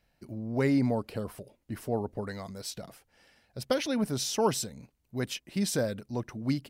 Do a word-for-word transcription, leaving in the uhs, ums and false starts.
way more careful before reporting on this stuff, especially with his sourcing, which he said looked weak